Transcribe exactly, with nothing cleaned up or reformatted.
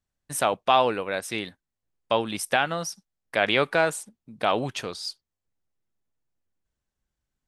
Sao Paulo, Brasil. Paulistanos, cariocas, gauchos.